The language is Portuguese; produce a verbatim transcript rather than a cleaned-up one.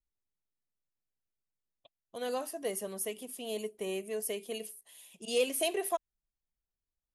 Um negócio desse, eu não sei que fim ele teve, eu sei que ele. E ele sempre fala.